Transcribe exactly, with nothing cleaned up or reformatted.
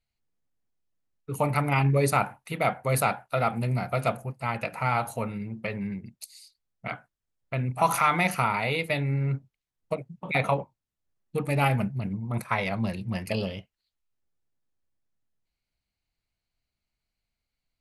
คือคนทำงานบริษัทที่แบบบริษัทระดับหนึ่งอ่ะก็จะพูดได้แต่ถ้าคนเป็นแบบเป็นพ่อค้าแม่ขายเป็นคนทั่วไปเขาพูดไม่ได้เหมือนเหมือนเมืองไทยอ่ะเหมือนเหมือนกันเลย